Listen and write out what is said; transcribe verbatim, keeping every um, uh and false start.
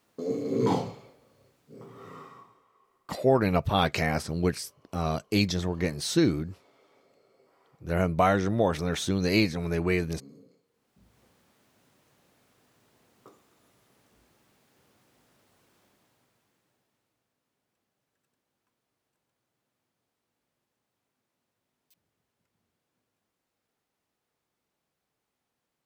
recording a podcast in which uh, agents were getting sued. They're having buyer's remorse, and they're suing the agent when they waived this.